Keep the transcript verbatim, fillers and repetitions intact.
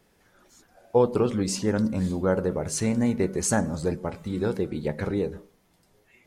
Otros lo hicieron en lugar de Bárcena y de Tezanos del partido de Villacarriedo.